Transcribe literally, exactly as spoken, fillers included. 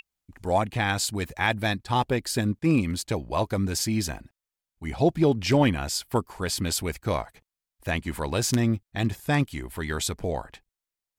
broadcasts with Advent topics and themes to welcome the season. We hope you'll join us for Christmas with Cook. Thank you for listening, and thank you for your support.